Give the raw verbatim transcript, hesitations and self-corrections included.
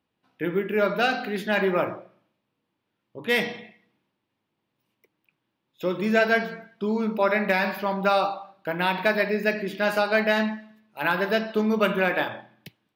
tributary of the Krishna river. Okay. So these are the two important dams from the Karnataka, that is the Krishna Sagar Dam, another the Tungabhadra Dam.